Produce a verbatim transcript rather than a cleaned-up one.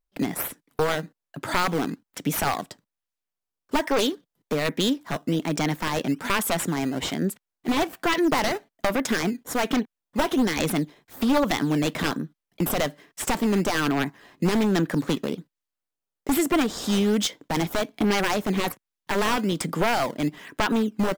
weakness or a problem to be solved. Luckily, therapy helped me identify and process my emotions, and I've gotten better over time so I can recognize and feel them when they come, instead of stuffing them down or numbing them completely. This has been a huge benefit in my life and has allowed me to grow and brought me more